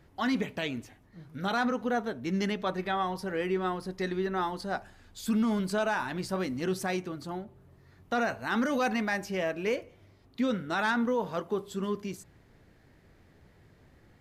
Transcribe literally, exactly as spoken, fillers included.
अनि भेट्टाइन्छ। नराम्रो कुरा त दिनदिनै पत्रिकामा आउँछ, रेडियोमा आउँछ, टेलिभिजनमा आउँछ, सुन्नुहुन्छ र हामी सबै निरुत्साहित हुन्छौँ। तर राम्रो गर्ने मान्छेहरूले त्यो नराम्रोहरूको चुनौती